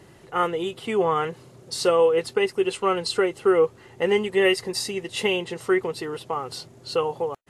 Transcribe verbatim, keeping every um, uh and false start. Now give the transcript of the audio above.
on the E Q on, so it's basically just running straight through, and then you guys can see the change in frequency response. So hold on.